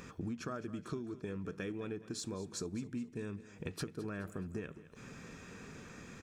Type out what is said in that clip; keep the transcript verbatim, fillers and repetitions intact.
We tried to be cool with them, but they wanted the smoke, so we beat them and took the land from them.